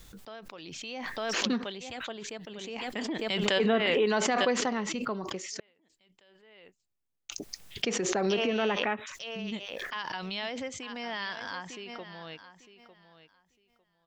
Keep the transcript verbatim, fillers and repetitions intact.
Todo de policía, todo de pol- policía, policía, policía, policía, entonces, y, no, y no se apuestan así como que se, entonces, que se están metiendo eh, a la casa. Eh, a, a mí a veces sí me da así como de, así como de